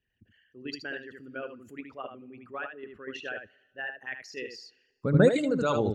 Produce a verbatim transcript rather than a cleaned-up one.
the list manager from the Melbourne Footy Club, and we greatly appreciate that access. When making the double,